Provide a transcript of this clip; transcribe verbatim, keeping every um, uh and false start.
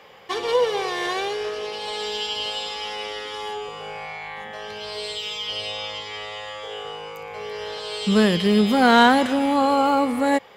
வருவாரோ